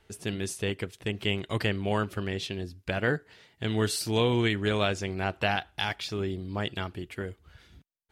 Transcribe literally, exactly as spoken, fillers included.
mistake of thinking, okay, more information is better. And we're slowly realizing that that actually might not be true.